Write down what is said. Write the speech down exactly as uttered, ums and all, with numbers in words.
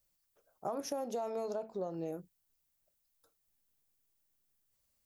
Ama şu an cami olarak kullanılıyor.